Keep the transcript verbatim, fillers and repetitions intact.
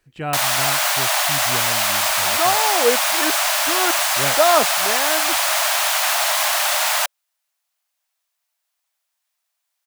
job not just CGIing the entire No, it's, it's good right. stuff, man.